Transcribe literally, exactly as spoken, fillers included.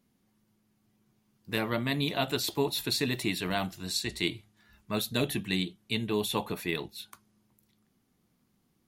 There are many other sports facilities around the city, most notably indoor soccer fields.